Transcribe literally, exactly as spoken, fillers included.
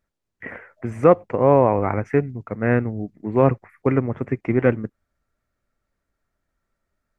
بالظبط اه، على سنه كمان و- وظهر في كل الماتشات الكبيرة